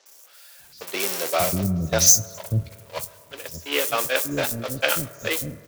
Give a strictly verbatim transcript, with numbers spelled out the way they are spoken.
som det innebär att testa saker. Men ett delande är ett sätt att träna sig.